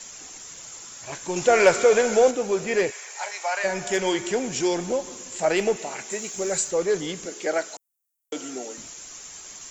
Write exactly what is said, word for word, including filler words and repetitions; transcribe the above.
Raccontare la storia del mondo vuol dire arrivare anche a noi, che un giorno faremo parte di quella storia lì, perché racconta di noi.